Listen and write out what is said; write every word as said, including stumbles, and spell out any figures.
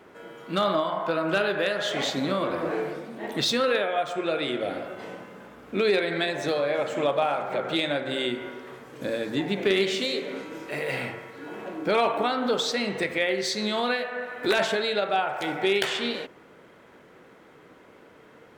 No, no, per andare verso il Signore. Il Signore era sulla riva, lui era in mezzo, era sulla barca piena di, eh, di, di pesci, eh, però quando sente che è il Signore lascia lì la barca, i pesci